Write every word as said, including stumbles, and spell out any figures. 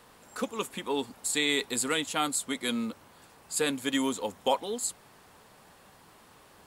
A couple of people say, is there any chance we can send videos of bottles?